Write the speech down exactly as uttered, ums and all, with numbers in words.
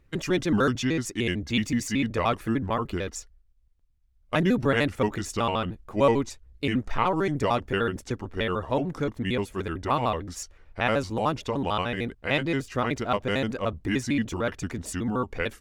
entrant emerges in D T C dog food markets. A new brand focused on, quote, empowering dog parents to prepare home-cooked meals for their dogs has launched online and is trying to upend a busy direct-to-consumer pet